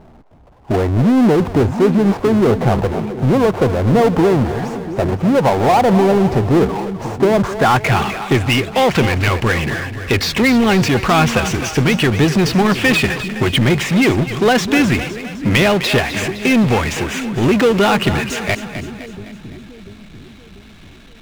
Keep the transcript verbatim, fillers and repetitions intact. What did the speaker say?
When you make decisions for your company, you look for the no-brainers. But if you have a lot of mailing to do, Stamps dot com is the ultimate no-brainer. It streamlines your processes to make your business more efficient, which makes you less busy. Mail checks, invoices, legal documents,